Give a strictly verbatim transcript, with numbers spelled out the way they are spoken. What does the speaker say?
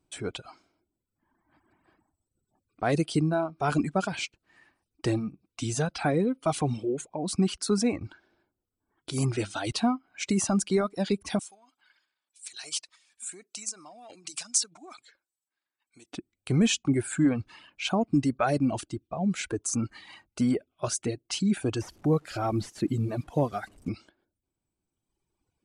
führte. Beide Kinder waren überrascht, denn dieser Teil war vom Hof aus nicht zu sehen. »Gehen wir weiter?« stieß Hans-Georg erregt hervor. »Vielleicht führt diese Mauer um die ganze Burg.« Mit gemischten Gefühlen schauten die beiden auf die Baumspitzen, die aus der Tiefe des Burggrabens zu ihnen emporragten.